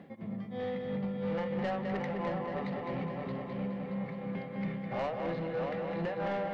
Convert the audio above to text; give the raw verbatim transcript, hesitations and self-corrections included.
Let down the